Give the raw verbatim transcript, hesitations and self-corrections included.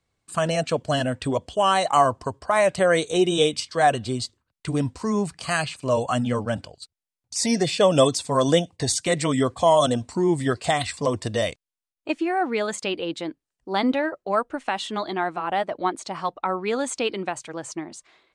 financial planner to apply our proprietary eighty-eight strategies to improve cash flow on your rentals. See the show notes for a link to schedule your call and improve your cash flow today. If you're a real estate agent, lender, or professional in Arvada that wants to help our real estate investor listeners,